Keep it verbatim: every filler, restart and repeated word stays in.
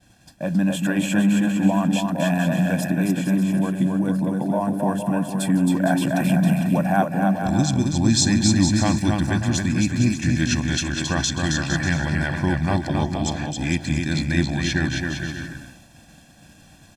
Administration launched an investigation working with local law enforcement to ascertain what happened. Elizabeth police say due to conflict of interest, the eighteenth Judicial District's prosecutors are handling that probe, not the locals. The eighteenth isn't able to share it.